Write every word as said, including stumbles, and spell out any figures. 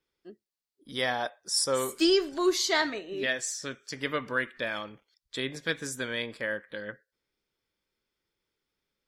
Yeah, so... Steve Buscemi! Yes, so to give a breakdown, Jaden Smith is the main character.